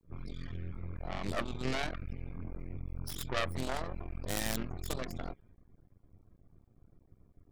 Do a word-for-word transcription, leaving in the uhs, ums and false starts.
Um, other than that, subscribe for more, and until next time.